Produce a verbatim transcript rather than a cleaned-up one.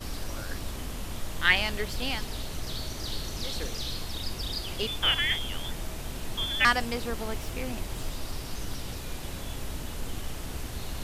I understand. Misery. It's not a miserable experience.